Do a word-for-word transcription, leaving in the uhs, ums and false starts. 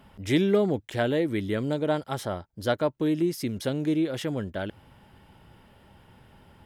जिल्लो मुख्यालय विल्यमनगरांत आसा, जाका पयलीं सिमसंगिरी अशें म्हण्टाले.